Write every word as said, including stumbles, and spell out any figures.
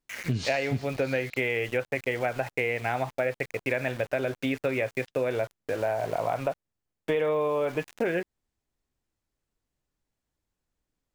Hay un punto en el que yo sé que hay bandas que nada más parece que tiran el metal al piso y así es toda la, la, la banda. Pero de hecho